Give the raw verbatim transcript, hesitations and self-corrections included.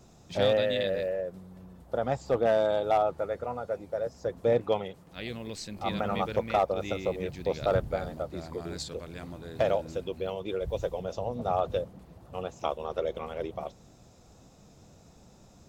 Ciao Daniele. Eh, premesso che la telecronaca di Caressa e Bergomi ah, io non l'ho sentita, a me non, non ha toccato, nel senso che può stare bene, capisco eh, adesso parliamo del... però se dobbiamo dire le cose come sono andate non è stata una telecronaca di farsa.